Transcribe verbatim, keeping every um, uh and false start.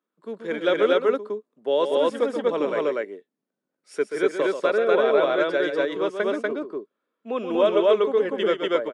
କୁ ଫେରିଲା ବେଳକୁ ବସ୍ ବସିବାକୁ ଭଲ ଲାଗେ। ସେଥିରେ ଶସ୍ତାରେ ଆରାମରେ ଯାଇଥିବା ସାଙ୍ଗକୁ ମୁଁ ନୂଆ ନୂଆ ଲୋକ ଭେଟିବାକୁ